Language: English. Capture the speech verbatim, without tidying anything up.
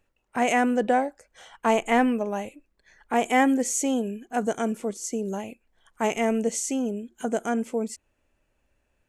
I am the dark, I am the light. I am the scene of the unforeseen light. I am the scene of the unforeseen